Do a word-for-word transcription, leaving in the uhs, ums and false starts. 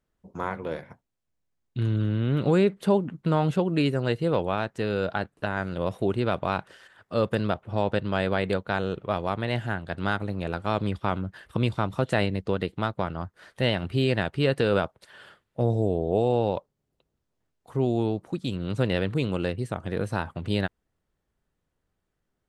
มากเลยครับอืมอุ้ยโชคน้องโชคดีจังเลยที่แบบว่าเจออาจารย์หรือว่าครูที่แบบว่าเออเป็นแบบพอเป็นวัยวัยเดียวกันแบบว่าไม่ได้ห่างกันมากอะไรเงี้ยแล้วก็มีความเขามีความเข้าใจในตัวเด็กมากกว่าเนาะแต่อย่างพี่เนี่ยพี่จะเจอแบบโอ้โหครูผู้หญิงส่วนใหญ่เป็นผู้หญิงหมดเลยที่สอนคณิตศาสตร์ของพี่นะ